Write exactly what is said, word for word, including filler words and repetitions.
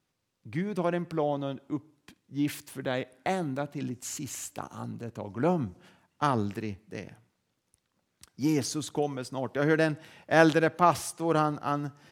Gud har en plan och en uppgift för dig ända till ditt sista andetag. Glöm aldrig det. Jesus kommer snart. Jag hörde en äldre pastor, han, han